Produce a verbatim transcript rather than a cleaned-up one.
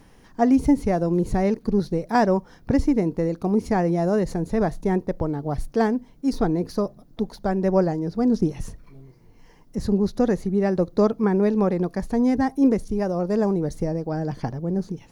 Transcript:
Al licenciado Misael Cruz de Haro, presidente del Comisariado de San Sebastián Teponahuastlán y su anexo Tuxpan de Bolaños. Buenos días. Es un gusto recibir al doctor Manuel Moreno Castañeda, investigador de la Universidad de Guadalajara. Buenos días.